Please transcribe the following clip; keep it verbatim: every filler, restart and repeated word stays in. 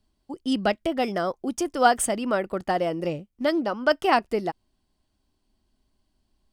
ಈ ಬಟ್ಟೆಗಳ್ನ ಉಚಿತ್ವಾಗ್ ಸರಿ ಮಾಡ್ಕೊಡ್ತಾರೆ ಅಂದ್ರೆ ನಂಗ್ ನಂಬಕ್ಕೇ ಆಗ್ತಿಲ್ಲ!